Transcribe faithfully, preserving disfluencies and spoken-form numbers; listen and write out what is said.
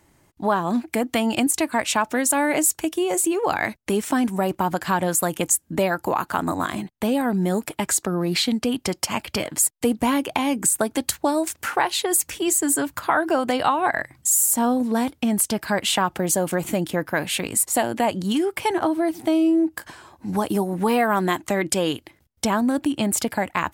Well, good thing Instacart shoppers are as picky as you are. They find ripe avocados like it's their guac on the line. They are milk expiration date detectives. They bag eggs like the twelve precious pieces of cargo they are. So let Instacart shoppers overthink your groceries so that you can overthink what you'll wear on that third date. Download the Instacart app